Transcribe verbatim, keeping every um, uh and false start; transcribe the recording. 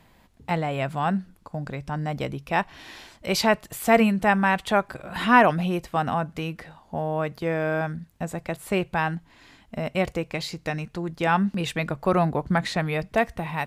eleje van, konkrétan negyedike, és hát szerintem már csak három hét van addig, hogy ezeket szépen értékesíteni tudjam, és még a korongok meg sem jöttek, tehát